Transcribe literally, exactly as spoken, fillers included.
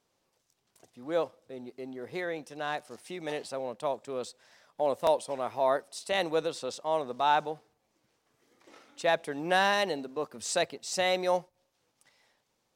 If you will, in, in your hearing tonight for a few minutes, I want to talk to us on the thoughts on our heart. Stand with us. Let's honor the Bible. Chapter nine in the book of Second Samuel.